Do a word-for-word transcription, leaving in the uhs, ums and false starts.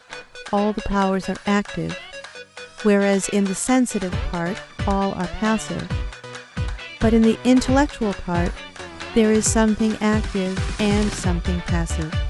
all the powers are active, whereas in the sensitive part, all are passive. But in the intellectual part, there is something active and something passive.